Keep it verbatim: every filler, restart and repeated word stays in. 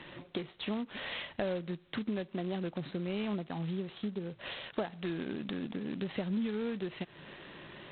question euh, de toute notre manière de consommer. On avait envie aussi de, voilà, de, de, de, de faire mieux, de faire...